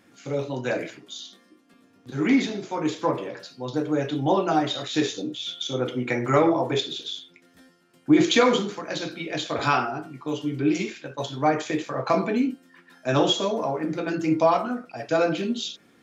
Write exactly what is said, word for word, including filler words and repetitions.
Vreugdal Dairy Foods. The reason for this project was that we had to modernize our systems so that we can grow our businesses. We have chosen for S A P S four HANA because we believe that was the right fit for our company and also our implementing partner, Itelligence,